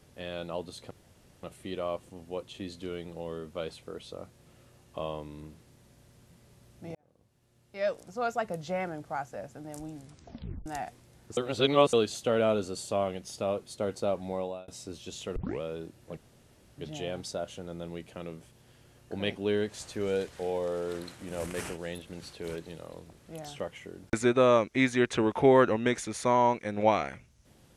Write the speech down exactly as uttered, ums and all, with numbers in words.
and I'll just kind of feed off of what she's doing or vice versa. Um, yeah. Yeah, so it's like a jamming process, and then we that. It doesn't really start out as a song. It start, starts out more or less as just sort of a, like a jam. jam session, and then we kind of we'll make lyrics to it, or you know, make arrangements to it. You know, yeah. structured. Is it um, easier to record or mix a song, and why?